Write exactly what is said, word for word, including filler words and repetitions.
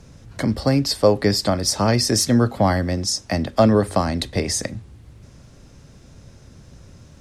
Complaints focused on his high system requirements and unrefined pacing.